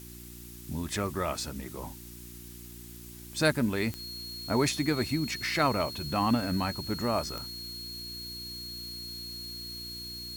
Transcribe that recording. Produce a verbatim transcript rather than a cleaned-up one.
Muchas gracias, amigo. Secondly, I wish to give a huge shout-out to Donna and Michael Pedraza.